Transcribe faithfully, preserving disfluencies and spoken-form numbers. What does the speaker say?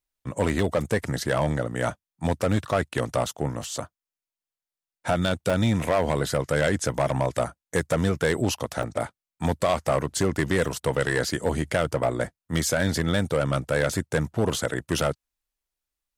Oli hiukan teknisiä ongelmia, mutta nyt kaikki on taas kunnossa. Hän näyttää niin rauhalliselta ja itsevarmalta, että miltei uskot häntä, mutta ahtaudut silti vierustoveriesi ohi käytävälle, missä ensin lentoemäntä ja sitten purseri pysäyttävät.